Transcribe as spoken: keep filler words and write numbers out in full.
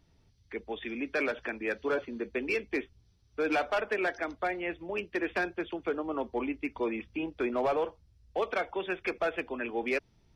que posibilita las candidaturas independientes. Entonces, la parte de la campaña es muy interesante, es un fenómeno político distinto, innovador. Otra cosa es que pase con el gobierno